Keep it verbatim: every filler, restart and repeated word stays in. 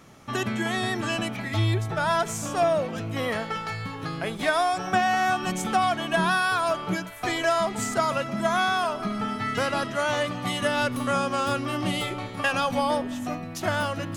The dreams and it grieves my soul again. A young man that started out with feet on solid ground, but I drank it out from under me, and I waltzed from town to